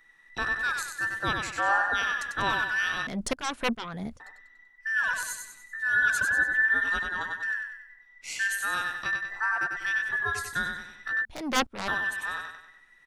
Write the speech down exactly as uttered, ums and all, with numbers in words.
and took off her bonnet. Pinned up right